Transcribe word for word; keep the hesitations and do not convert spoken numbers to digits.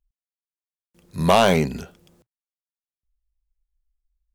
Mein.